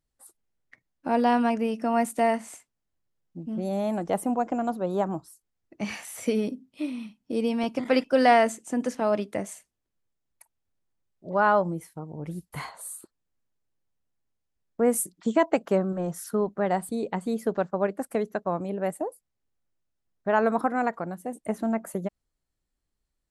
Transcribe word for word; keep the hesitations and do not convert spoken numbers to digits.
Hola Magdi, ¿cómo estás? Mm, Bien, ya hace un buen que no nos veíamos. Sí. Y dime, ¿qué películas son tus favoritas? Wow, mis favoritas. Pues fíjate que me súper así, así súper favoritas que he visto como mil veces, pero a lo mejor no la conoces. Es una que se llama